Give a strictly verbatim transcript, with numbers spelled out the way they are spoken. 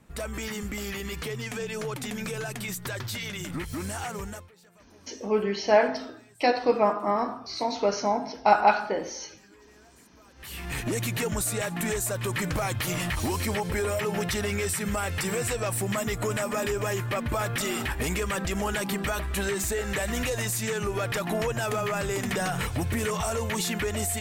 Rue du Saltre, quatre-vingt-un, cent soixante à Arthès. Yekike musi atuesa tokipaki woki mupira lo muchiringe simati bese bafumani kona bale bayipapati enge madimona ki back to the sender ninge lisiye lubata kuona babalenda upiro alo bushimbe